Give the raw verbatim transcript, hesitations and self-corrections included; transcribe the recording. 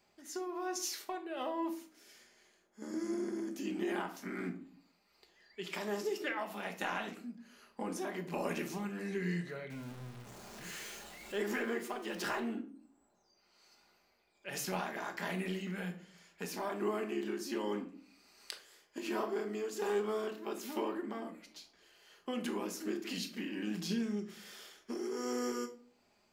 Sowas von auf. Die Nerven. Ich kann das nicht mehr aufrechterhalten. Unser Gebäude von Lügen. Ich will mich von dir trennen. Es war gar keine Liebe. Es war nur eine Illusion. Ich habe mir selber etwas vorgemacht. Und du hast mitgespielt.